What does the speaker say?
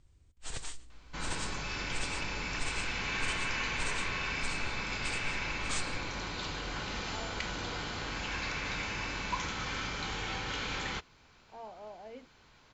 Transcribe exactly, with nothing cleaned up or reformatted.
اه اه قريت